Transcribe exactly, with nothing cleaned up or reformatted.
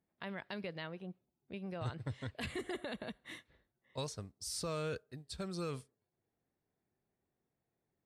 I'm I'm good now. We can we can go on. Awesome. So in terms of